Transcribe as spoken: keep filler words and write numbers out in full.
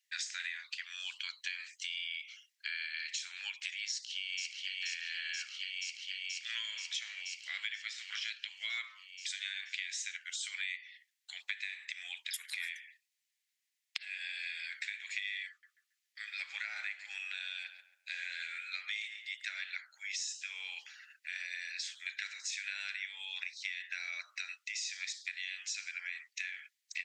da stare anche molto attenti, eh, ci sono molti rischi, eh, uno, diciamo, avere questo progetto qua bisogna anche essere persone competenti molte, perché eh, credo che lavorare con eh, la vendita e l'acquisto eh, sul mercato azionario richieda tantissima esperienza veramente,